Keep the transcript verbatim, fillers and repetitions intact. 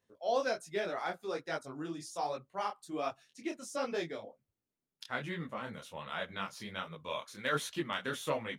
all that together, I feel like that's a really solid prop to uh to get the Sunday going. How'd you even find this one? I have not seen that in the books. And there's keep in mind, there's so many